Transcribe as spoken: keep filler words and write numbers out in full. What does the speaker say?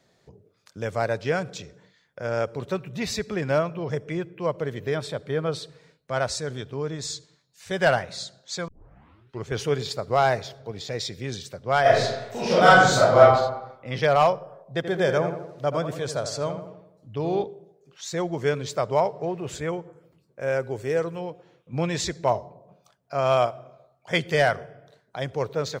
levar adiante, uh, portanto, disciplinando, repito, a Previdência apenas para servidores federais, sendo professores estaduais, policiais civis estaduais, funcionários estaduais, em geral, dependerão da manifestação do seu governo estadual ou do seu eh, governo municipal. Uh, reitero a importância